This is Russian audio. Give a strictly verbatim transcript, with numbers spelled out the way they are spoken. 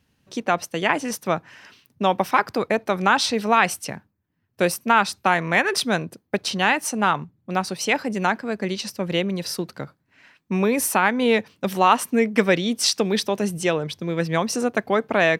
какие-то обстоятельства, но по факту это в нашей власти. То есть наш тайм-менеджмент подчиняется нам. У нас у всех одинаковое количество времени в сутках. Мы сами властны говорить, что мы что-то сделаем, что мы возьмемся за такой проект,